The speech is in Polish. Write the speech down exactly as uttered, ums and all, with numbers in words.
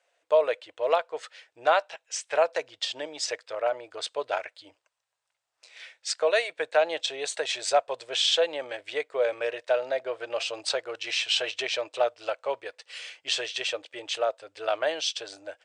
Polek i Polaków nad strategicznymi sektorami gospodarki. Z kolei pytanie, czy jesteś za podwyższeniem wieku emerytalnego wynoszącego dziś sześćdziesiąt lat dla kobiet i sześćdziesiąt pięć lat dla mężczyzn,